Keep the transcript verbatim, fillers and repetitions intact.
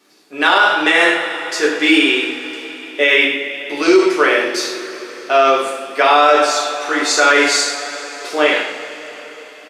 not meant to be a blueprint of God's precise plan.